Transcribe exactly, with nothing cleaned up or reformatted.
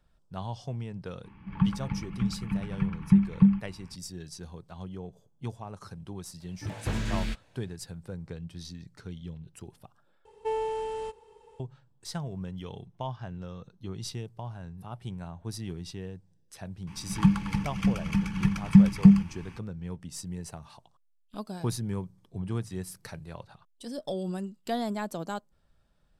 然后后面的比较决定现在要用的这个代谢机制了之后，然后又又花了很多的时间去找到对的成分跟就是可以用的做法。像我们有包含了有一些包含发品啊，或是有一些产品，其实到后来我们研发出来之后，我们觉得根本没有比市面上好 ，OK， 或是没有，我们就会直接砍掉它。就是我们跟人家走到